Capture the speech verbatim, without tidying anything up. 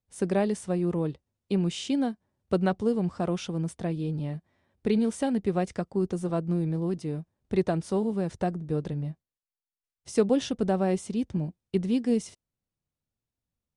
сыграли свою роль, и мужчина, под наплывом хорошего настроения, принялся напевать какую-то заводную мелодию, пританцовывая в такт бедрами. Все больше подаваясь ритму и двигаясь